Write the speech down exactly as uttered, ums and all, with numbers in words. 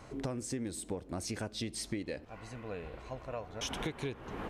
таныс емес спорт насихатшы жетіспейді. Бізден былай халықаралық үштікке кіреді.